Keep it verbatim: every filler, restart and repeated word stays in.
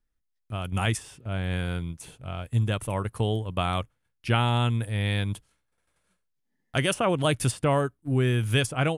uh, nice and uh, in-depth article about John. And I guess I would like to start with this. I don't